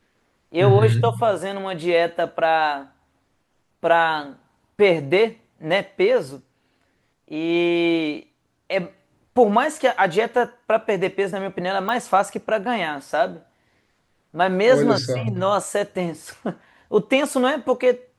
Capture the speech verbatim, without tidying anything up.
Eu hoje estou Uhum. fazendo uma dieta para para perder, né, peso e é por mais que a a dieta para perder peso, na minha opinião, ela é mais fácil que para ganhar, sabe? Mas mesmo Olha só. assim, nossa, é tenso. O tenso não é porque